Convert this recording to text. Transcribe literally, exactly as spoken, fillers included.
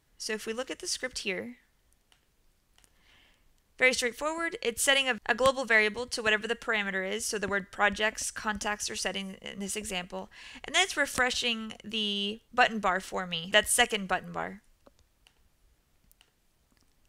So if we look at the script here, very straightforward. It's setting a, a global variable to whatever the parameter is, so the word projects, contacts are setting in this example. And then it's refreshing the button bar for me, that second button bar.